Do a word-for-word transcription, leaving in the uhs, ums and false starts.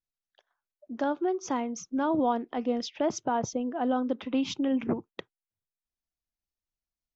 Government signs now warn against trespassing along the traditional route.